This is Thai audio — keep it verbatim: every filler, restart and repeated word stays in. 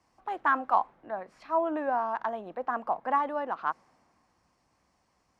ไปตามเกาะเดี๋ยวเช่าเรืออะไรอย่างนี้ไปตามเกาะก็ได้ด้วยเหรอคะ